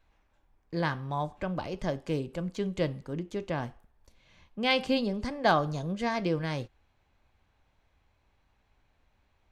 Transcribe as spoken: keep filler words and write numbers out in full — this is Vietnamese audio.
là một trong bảy thời kỳ trong chương trình của Đức Chúa Trời. Ngay khi những thánh đồ nhận ra điều này,